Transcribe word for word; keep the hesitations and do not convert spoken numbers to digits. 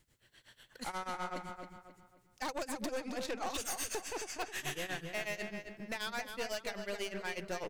um, I wasn't doing much at all. Yeah. And now I feel like I'm really in my adult